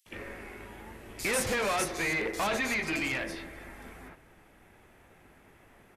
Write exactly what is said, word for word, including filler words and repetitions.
इस वास्ते अज की दुनिया